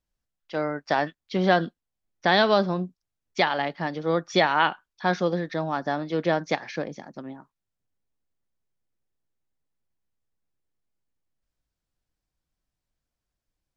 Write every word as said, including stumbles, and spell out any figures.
就是咱就像咱要不要从甲来看，就说甲他说的是真话，咱们就这样假设一下，怎么样？